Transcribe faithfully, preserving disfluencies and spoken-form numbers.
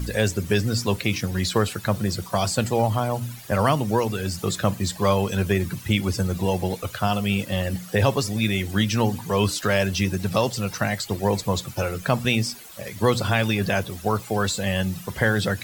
as the business location resource for companies across Central Ohio and around the world as those companies grow, innovate, and compete within the global economy. And they help us lead a regional growth strategy that develops and attracts the world's most competitive companies, it grows a highly adaptive workforce, and prepares our